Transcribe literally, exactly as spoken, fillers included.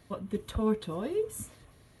What, the tortoise?